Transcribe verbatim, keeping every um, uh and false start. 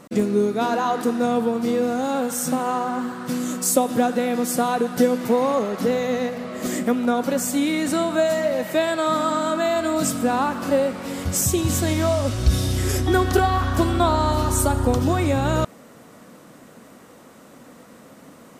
De um lugar alto não vou me lançar, só pra demonstrar o teu poder. Eu não preciso ver fenômenos pra crer. Sim, Senhor, não troco nossa comunhão.